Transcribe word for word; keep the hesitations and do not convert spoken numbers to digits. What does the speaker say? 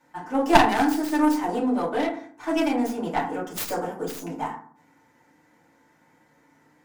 그렇게 하면 스스로 자기 문업을 파괴되는 셈이다. 이렇게 지적을 하고 있습니다.